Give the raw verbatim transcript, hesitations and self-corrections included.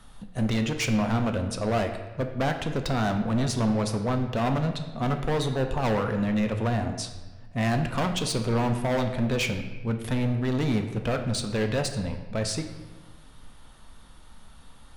and the Egyptian Mohammedans alike look back to the time when Islam was the one dominant, unopposable power in their native lands, and, conscious of their own fallen condition, would fain relieve the darkness of their destiny by seeking